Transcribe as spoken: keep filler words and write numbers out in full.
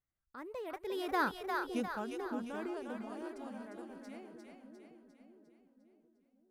அந்த இடத்துலயே தான் என் கண்ணு முன்னாடி அந்த மாயாஜாலம் நடந்துச்சு.